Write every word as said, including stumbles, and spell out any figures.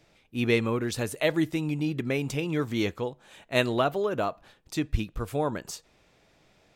eBay Motors has everything you need to maintain your vehicle and level it up to peak performance.